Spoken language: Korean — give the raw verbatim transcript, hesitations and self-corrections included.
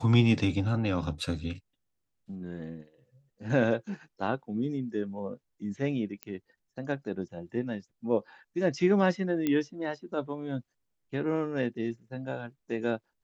고민이 되긴 하네요, 갑자기. 네. 다 고민인데 뭐 인생이 이렇게 생각대로 잘 되나 뭐 그냥 지금 하시는 일 열심히 하시다 보면 결혼에 대해서 생각할 때가